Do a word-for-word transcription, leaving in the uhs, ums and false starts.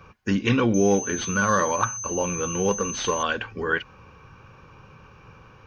The inner wall is narrower along the northern side where it